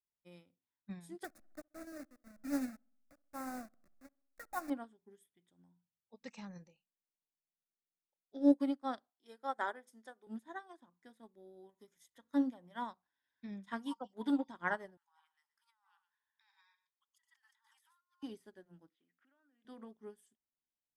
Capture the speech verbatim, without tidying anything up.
음. 진짜 상대방이라서 그럴 수도 있잖아. 어떻게 하는데? 어 그니까 얘가 나를 진짜 너무 사랑해서 아껴서 뭐 이렇게 집착하는 게 아니라 음. 자기가 모든 걸 다 알아야 되는 거야 얘는. 그냥 어쨌든 자기 소속이 있어야 되는 거지. 그런 의도로 그럴 수